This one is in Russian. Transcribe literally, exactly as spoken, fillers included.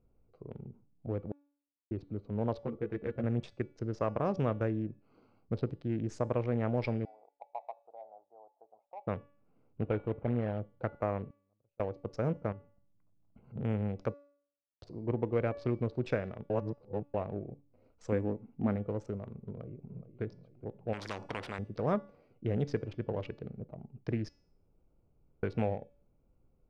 у этого есть плюсы. Но насколько это экономически целесообразно, да и но все-таки из соображения, можем ли мы реально сделать с этим что-то. Ну, то есть вот ко мне как-то обращалась пациентка, грубо говоря, абсолютно случайно была у своего маленького сына. То есть вот он сдал кровь на антитела, и они все пришли положительными. Там три. То есть, но